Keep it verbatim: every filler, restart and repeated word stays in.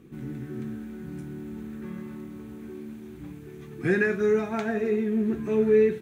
Whenever I'm away